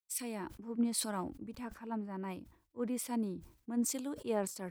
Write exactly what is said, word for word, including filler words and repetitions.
साया भुबनेश्वराव बिथा खालामजानाय अडिशानि मोनसेल' एयार चार्टार।